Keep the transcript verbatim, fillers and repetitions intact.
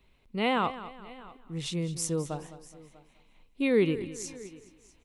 Now, resumed Silver, here it is.